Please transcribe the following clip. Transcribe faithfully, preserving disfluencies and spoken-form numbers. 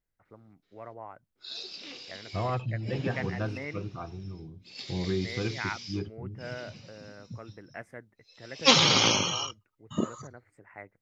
افلام ورا بعض. يعني انا هو فاكر عشان كان في نجح كان والناس الماني، اتفرجت عليه و- وما الماني بيصرفش عبده كتير. موتة، آه قلب الاسد، التلاتة نزلوا ورا بعض والتلاتة نفس الحاجة.